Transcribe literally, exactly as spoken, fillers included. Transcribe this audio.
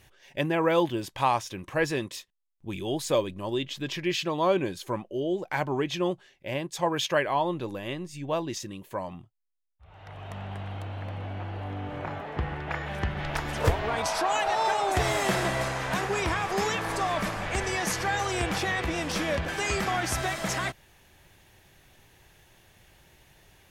and their elders past and present. We also acknowledge the traditional owners from all Aboriginal and Torres Strait Islander lands you are listening from. Long range try that goes in, and we have liftoff in the Australian Championship, the most spectacular.